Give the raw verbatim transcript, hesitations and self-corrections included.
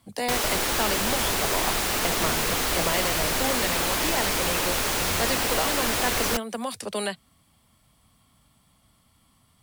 Mutta tämä oli mahtavaa, että mä, ja mä edelleen tunnen, ja mulla on vieläkin niin kuin, mä tykkään, kun aina on tärkeää, että on mahtava tunne